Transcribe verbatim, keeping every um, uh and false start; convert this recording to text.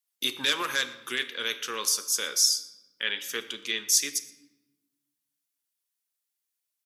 It never had great electoral success, and it failed to gain seats